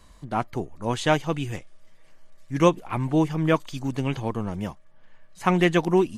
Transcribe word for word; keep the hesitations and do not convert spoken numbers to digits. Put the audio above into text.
나토, 러시아 협의회, 유럽 안보협력기구 등을 거론하며 상대적으로